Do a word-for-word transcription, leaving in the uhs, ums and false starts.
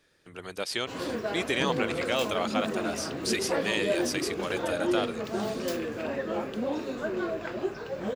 implementación y teníamos planificado trabajar hasta las seis y media, seis y cuarenta de la tarde.